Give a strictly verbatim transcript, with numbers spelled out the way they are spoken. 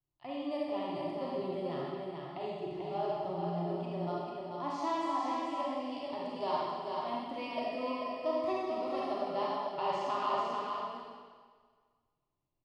ꯑꯩꯅ ꯀꯥꯏꯅꯊꯣꯛꯑꯣꯏꯗꯅ ꯑꯩꯒꯤ ꯊꯕꯛ ꯇꯧꯅꯕꯒꯤꯗꯃꯛ ꯑꯥꯁꯥ ꯁꯥꯅꯈꯤꯔꯝꯃꯤ ꯑꯗꯨꯒ ꯀꯟꯇ꯭ꯔꯦꯛ ꯑꯗꯨ ꯀꯛꯊꯠꯈꯤꯕ ꯃꯇꯝꯗ ꯑꯥꯁꯥ ꯑꯗꯨ